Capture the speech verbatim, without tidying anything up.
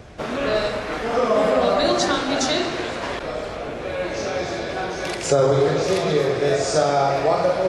So we continue this uh, wonderful